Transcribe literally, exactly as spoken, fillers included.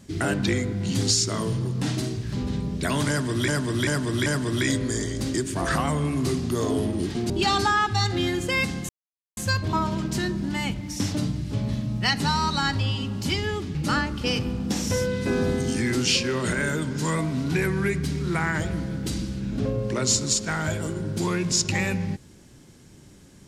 I dig you so. Don't ever, ever, ever, ever leave me if I holler go. Your love and music's a potent mix. That's all I need to my kicks. You sure have a lyric line, plus a style words can't